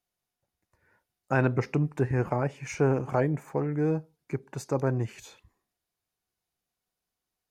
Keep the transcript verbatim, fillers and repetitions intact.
Eine bestimmte hierarchische Reihenfolge gibt es dabei nicht.